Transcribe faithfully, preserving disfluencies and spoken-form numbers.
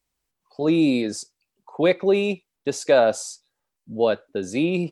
please quickly discuss what the Z